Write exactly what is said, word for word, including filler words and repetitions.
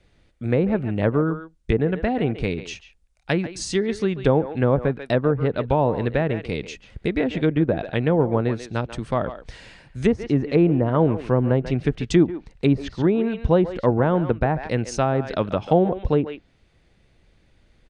may have never been in a batting cage. I seriously don't know if I've ever hit a ball in a batting cage. Maybe I should go do that. I know where one is not too far. This is a noun from nineteen fifty-two. A screen placed around the back and sides of the home plate